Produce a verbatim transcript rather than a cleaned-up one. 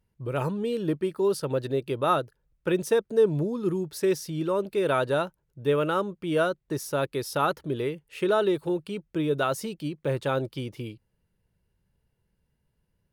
ब्राह्मी लिपि को समझने के बाद, प्रिंसेप ने मूल रूप से सीलोन के राजा देवनमपिया तिस्सा के साथ मिले शिलालेखों की प्रियदासी की पहचान की थी।